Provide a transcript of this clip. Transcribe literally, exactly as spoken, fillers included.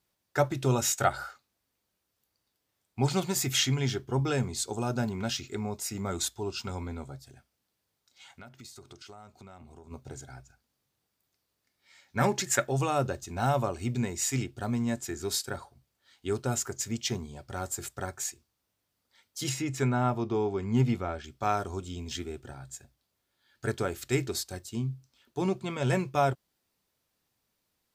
Kapitola Strach. Možno sme si všimli, že problémy s ovládaním našich emócií majú spoločného menovateľa. Nadpis tohto článku nám ho rovno prezrádza. Naučiť sa ovládať nával hybnej sily prameniacej zo strachu je otázka cvičení a práce v praxi. Tisíce návodov nevyváži pár hodín živej práce. Preto aj v tejto stati ponúkneme len pár